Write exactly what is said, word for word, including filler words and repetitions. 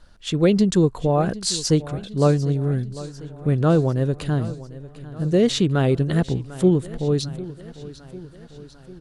She went into a quiet, secret, lonely room where no one ever came, and there she made an apple full of poison.